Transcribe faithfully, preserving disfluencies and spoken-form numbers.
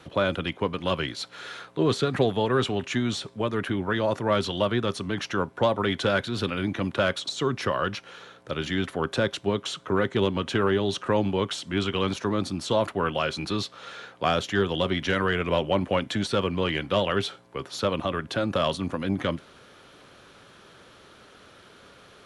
plant and equipment levies. Lewis Central voters will choose whether to reauthorize a levy that's a mixture of property taxes and an income tax surcharge that is used for textbooks, curriculum materials, Chromebooks, musical instruments, and software licenses. Last year, the levy generated about one point two seven million dollars, with seven hundred ten thousand dollars from income